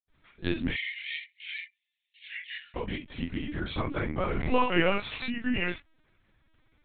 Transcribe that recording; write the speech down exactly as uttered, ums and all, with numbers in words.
is maybe T V or something, but well, yes, T V is